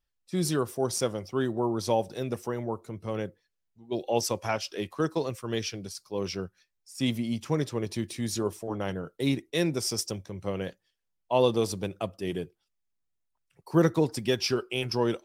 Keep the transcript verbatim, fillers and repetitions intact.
two zero four seven three were resolved in the framework component. Google also patched a critical information disclosure, C V E twenty twenty-two dash two zero four nine eight, in the system component. All of those have been updated. Critical to get your Android